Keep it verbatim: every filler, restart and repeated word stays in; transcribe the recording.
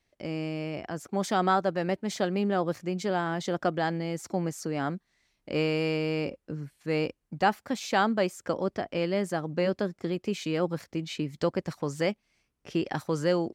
אז כמו שאמרת, באמת משלמים לעורך דין של הקבלן סכום מסוים, ודווקא שם בעסקאות האלה זה הרבה יותר קריטי שיהיה עורך דין שיבדוק את החוזה, כי החוזה הוא